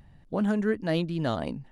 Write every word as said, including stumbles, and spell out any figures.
one hundred ninety-nine.